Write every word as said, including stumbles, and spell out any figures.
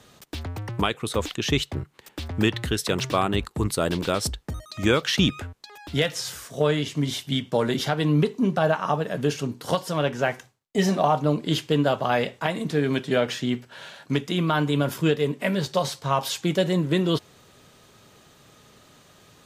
Microsoft Geschichten mit Christian Sparnik und seinem Gast Jörg Schiep. Jetzt freue ich mich wie Bolle. Ich habe ihn mitten bei der Arbeit erwischt und trotzdem hat er gesagt, ist in Ordnung, ich bin dabei. Ein Interview mit Jörg Schiep, mit dem Mann, dem man früher den M S-DOS-Papst, später den Windows